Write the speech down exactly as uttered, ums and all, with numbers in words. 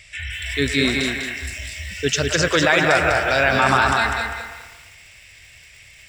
क्योंकि तो छत पे से कोई लाइट लग रहा है मामा।